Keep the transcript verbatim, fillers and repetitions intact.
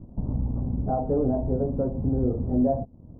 out there when that pivot starts to move. And that's